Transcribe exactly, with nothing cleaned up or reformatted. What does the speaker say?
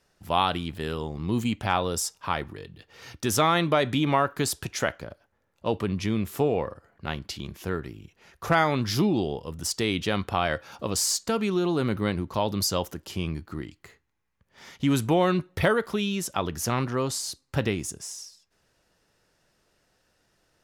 Vaudeville Movie Palace Hybrid, designed by B. Marcus Petrecka, opened June fourth, nineteen thirty, crown jewel of the stage empire of a stubby little immigrant who called himself the King Greek. He was born Pericles Alexandros Padesis.